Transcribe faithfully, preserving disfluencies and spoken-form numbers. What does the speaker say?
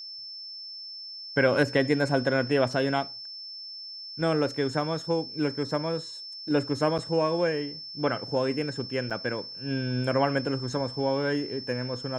Pero es que hay tiendas alternativas. Hay una. No, los que usamos, Hu- los que usamos, los que usamos Huawei. Bueno, Huawei tiene su tienda, pero mm, normalmente los que usamos Huawei eh, tenemos una